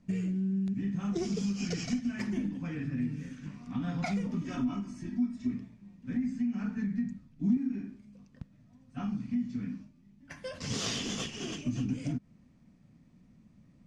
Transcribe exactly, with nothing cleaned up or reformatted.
Та бүхэн баяр харин манай хотын нутгаар манд сэргүүлж байна. Борисийн ард иргэд үер зам хийж байна.